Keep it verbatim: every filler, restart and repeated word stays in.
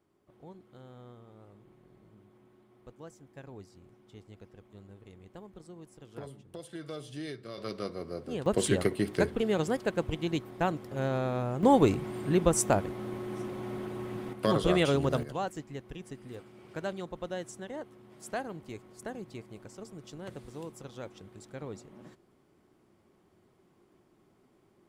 он э, подвластен коррозии через некоторое определенное время, и там образуется ржавчина. После дождей, да-да-да. Не, вообще, как, к примеру, знаете, как определить танк э, новый, либо старый? Ну, к примеру, ему там двадцать лет, тридцать лет. Когда в него попадает снаряд, в старом тех, старая техника сразу начинает образовываться ржавчина, то есть коррозия.